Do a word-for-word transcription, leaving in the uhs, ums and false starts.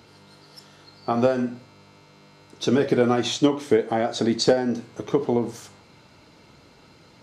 And then to make it a nice snug fit, I actually turned a couple of